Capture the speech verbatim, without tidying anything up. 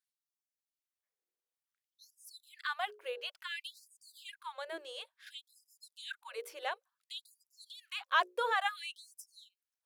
আমার ক্রেডিট কার্ডে সুদের কমানো নিয়ে সব জোর করেছিলাম, তখন আনন্দে আত্মহারা হয়ে গিয়েছিলাম।